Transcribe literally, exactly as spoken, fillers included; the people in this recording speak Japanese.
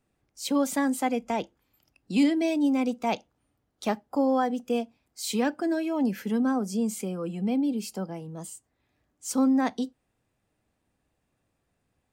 称賛されたい、有名になりたい、脚光を浴びて主役のように振る舞う人生を夢見る人がいます。そんな一